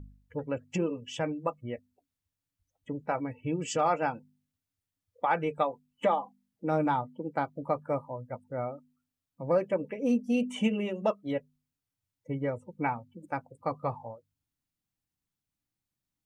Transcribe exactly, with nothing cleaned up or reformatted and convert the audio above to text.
thuộc là trường sanh bất diệt. Chúng ta mới hiểu rõ rằng quả địa cầu cho nơi nào chúng ta cũng có cơ hội gặp gỡ. Với trong cái ý chí thiêng liêng bất diệt thì giờ phút nào chúng ta cũng có cơ hội.